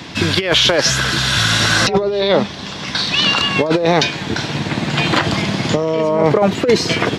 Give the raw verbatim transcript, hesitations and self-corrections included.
G six. See what they have. What they have? Uh, it's from fish.